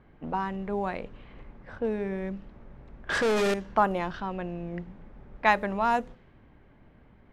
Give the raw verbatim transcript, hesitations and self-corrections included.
บ้านด้วยคือคือตอนเนี้ยค่ะมันกลายเป็นว่า